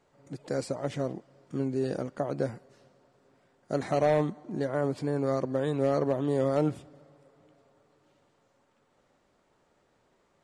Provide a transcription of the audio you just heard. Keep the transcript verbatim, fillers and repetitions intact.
للتاسع عشر من ذي القعدة الحرام لعام اثنين وأربعين وأربعمائة وألف